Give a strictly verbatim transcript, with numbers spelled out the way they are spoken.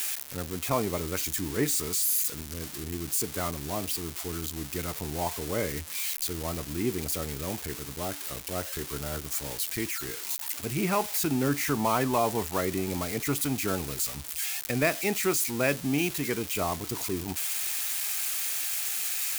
And I've been telling you about it was actually two racists, and that when he would sit down at lunch, the reporters would get up and walk away. So he wound up leaving and starting his own paper, the black uh, black paper, Niagara Falls Patriot. But he helped to nurture my love of writing and my interest in journalism. And that interest led me to get a job with the Cleveland.